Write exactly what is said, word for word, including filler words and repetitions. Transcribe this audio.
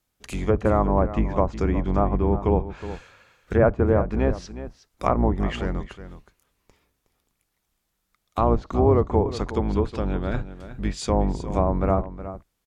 všetkých veteránov, aj tých z vás, ktorí idú náhodou okolo. Priatelia, dnes pár mojich myšlienok. Ale skôr, ako sa k tomu dostaneme, by som vám rád